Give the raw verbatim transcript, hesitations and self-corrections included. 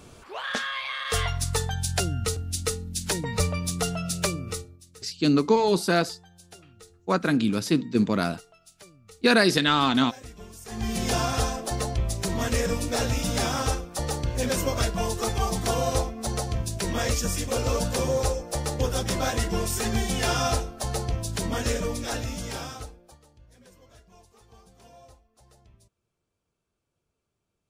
Exigiendo cosas. Juega tranquilo, hace tu temporada. Y ahora dice, no, no.